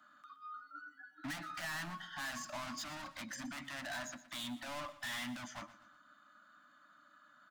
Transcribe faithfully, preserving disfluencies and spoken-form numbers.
McCann has also exhibited as a painter and a photographer.